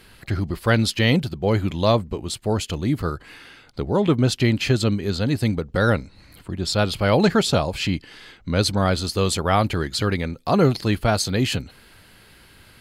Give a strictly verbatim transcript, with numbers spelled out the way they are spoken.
Who befriends Jane to the boy who loved but was forced to leave her. The world of Miss Jane Chisholm is anything but barren. Free to satisfy only herself, she mesmerizes those around her, exerting an unearthly fascination.